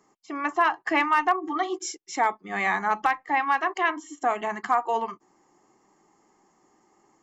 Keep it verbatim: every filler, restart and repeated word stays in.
Şimdi mesela kayınvalidem buna hiç şey yapmıyor yani. Hatta kayınvalidem kendisi söylüyor. Hani kalk oğlum